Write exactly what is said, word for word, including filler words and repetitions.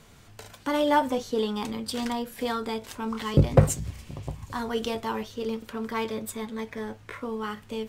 But I love the healing energy, and I feel that from guidance. Uh, we get our healing from guidance and like a proactive